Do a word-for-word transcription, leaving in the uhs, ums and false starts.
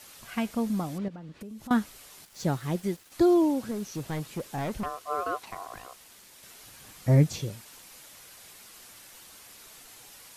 hai câu mẫu là bằng tiếng Hoa， 小孩子都很喜欢去儿童，而且